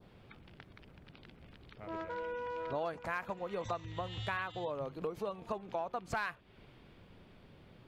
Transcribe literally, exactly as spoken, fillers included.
Rồi, Ca không có nhiều tầm. Vâng, Ca của đối phương không có tầm xa.